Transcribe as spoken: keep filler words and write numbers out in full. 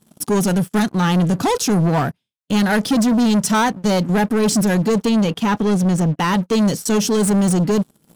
schools are the front line of the culture war. And our kids are being taught that reparations are a good thing, that capitalism is a bad thing, that socialism is a good